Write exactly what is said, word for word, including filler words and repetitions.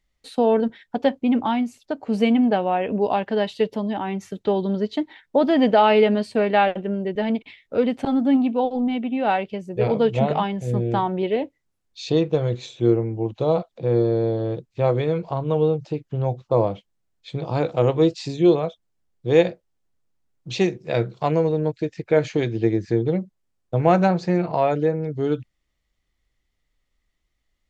Sordum. Hatta benim aynı sınıfta kuzenim de var. Bu arkadaşları tanıyor aynı sınıfta olduğumuz için. O da dedi aileme söylerdim dedi. Hani öyle tanıdığın gibi olmayabiliyor herkes dedi. O Ya da çünkü ben aynı e, sınıftan biri. şey demek istiyorum burada. E, ya benim anlamadığım tek bir nokta var. Şimdi hayır, arabayı çiziyorlar ve bir şey, yani anlamadığım noktayı tekrar şöyle dile getirebilirim. Ya madem senin ailenin böyle